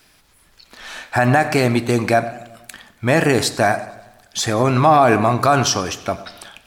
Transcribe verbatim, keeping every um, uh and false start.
Hän näkee, mitenkä merestä, se on maailman kansoista,